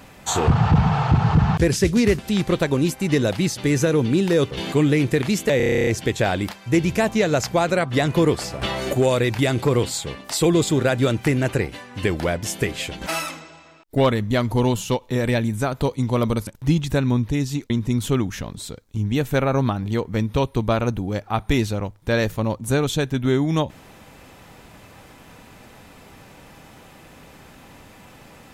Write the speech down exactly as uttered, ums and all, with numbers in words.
Per seguire tutti i protagonisti della Vis Pesaro milleottocento con le interviste speciali dedicati alla squadra biancorossa. Cuore biancorosso, solo su Radio Antenna tre, The Web Station. Cuore biancorosso è realizzato in collaborazione Digital Montesi Printing Solutions in via Ferraro Manlio ventotto barra due a Pesaro, telefono zero sette due uno